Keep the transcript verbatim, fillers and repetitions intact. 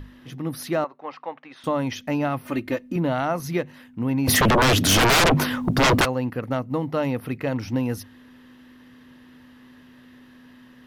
beneficiado com as competições em África e na Ásia. No início do mês de janeiro, o plantel encarnado não tem africanos nem asiáticos.